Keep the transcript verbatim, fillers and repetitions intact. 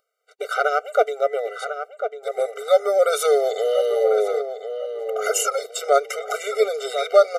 가능합니까? 민간병원에서? 가능합니까? 민간병원? 민간병원에서 어, 할 수는 있지만 그 얘기는 이제 일반